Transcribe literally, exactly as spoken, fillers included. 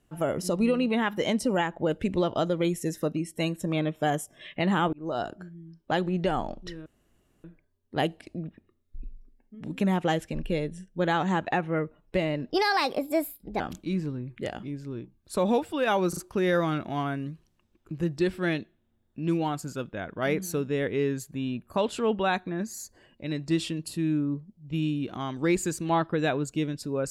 So we don't even have to interact with people of other races for these things to manifest and how we look. Mm-hmm. Like we don't. Yeah. Like we can have light skinned kids without have ever been. You know, like it's just dumb. Easily. Yeah. Easily. So hopefully I was clear on on the different nuances of that, right? Mm-hmm. So there is the cultural blackness in addition to the um, racist marker that was given to us